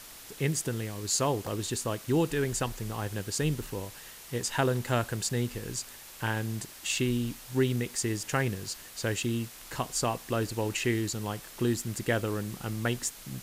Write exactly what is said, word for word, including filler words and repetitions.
instantly I was sold. I was just like, you're doing something that I've never seen before. It's Helen Kirkham sneakers, and she remixes trainers. So she cuts up loads of old shoes and like glues them together and, and makes